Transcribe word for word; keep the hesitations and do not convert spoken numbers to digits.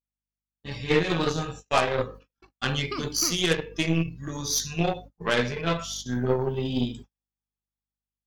The highway was on fire, and you could see a thin blue smoke rising up slowly.